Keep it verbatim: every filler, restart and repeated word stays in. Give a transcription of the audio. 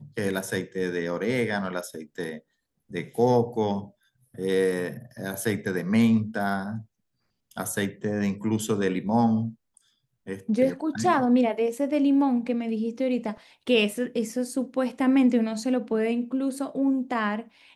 que es el aceite de orégano, el aceite de coco, eh, el aceite de menta, aceite de incluso de limón. Yo he Este, escuchado, mira, de ese de limón que me dijiste ahorita, que eso, eso supuestamente uno se lo puede incluso untar